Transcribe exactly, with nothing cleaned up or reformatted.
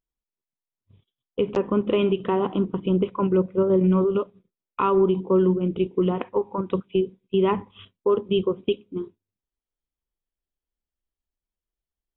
Está contraindicada en pacientes con bloqueo del nódulo auriculoventricular o con toxicidad por digoxina.